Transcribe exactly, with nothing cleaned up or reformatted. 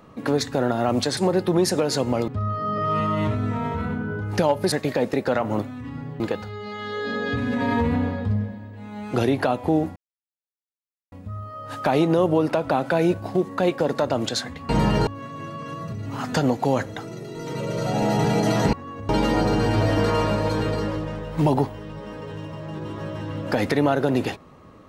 Request करणार आमच्यामध्ये तुम्ही सगळं सांभाळून त्या ऑफिससाठी काहीतरी करा म्हणून घेत. घरी काकू काही न बोलता काकाही खूप काही करतात आमच्यासाठी. आता नको वाटतं. बघू काहीतरी मार्ग निघेल.